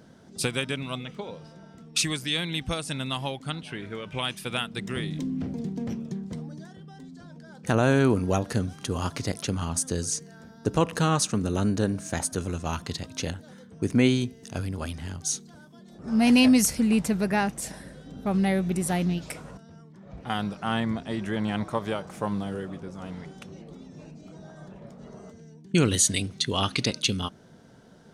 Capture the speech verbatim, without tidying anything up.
So they didn't run the course. She was the only person in the whole country who applied for that degree. Hello and welcome to Architecture Masters, the podcast from the London Festival of Architecture, with me, Owen Wainhouse. My name is Hulita Bhagat from Nairobi Design Week. And I'm Adrian Jankowiak from Nairobi Design Week. You're listening to Architecture Masters.